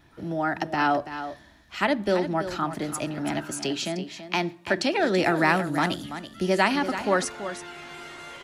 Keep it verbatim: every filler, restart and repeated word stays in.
more about how to build more confidence in your manifestation, and particularly around money, because I have a course